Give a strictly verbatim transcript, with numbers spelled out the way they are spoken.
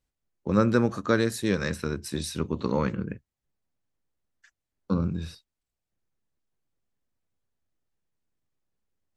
こう何でもかかりやすいような餌で釣りすることが多いので。そうなんです。